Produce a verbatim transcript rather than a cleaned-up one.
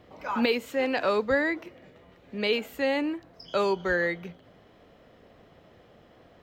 Mason Oberg. Mason Oberg.